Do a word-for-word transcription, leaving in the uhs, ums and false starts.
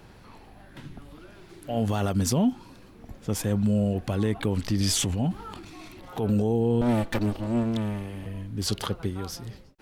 On va à la maison. Ça, c'est un mot au palais qu'on utilise souvent. Congo, Cameroun et les autres pays aussi.